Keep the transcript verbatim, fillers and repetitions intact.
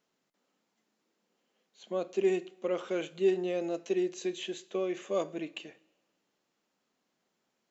смотреть прохождение на тридцать шестой фабрике